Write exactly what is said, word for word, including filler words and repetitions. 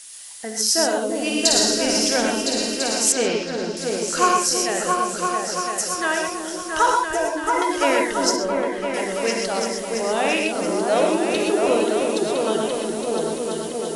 And so he took his drum, stick, cocktail, knife, pop, and an air pistol, and went off quite alone.